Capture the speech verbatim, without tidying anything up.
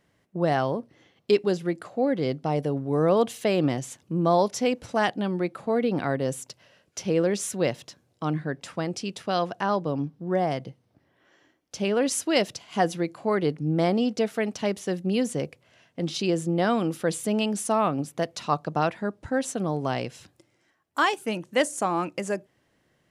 Well, it was recorded by the world-famous multi-platinum recording artist Taylor Swift on her twenty twelve album, Red. Taylor Swift has recorded many different types of music, and she is known for singing songs that talk about her personal life. I think this song is a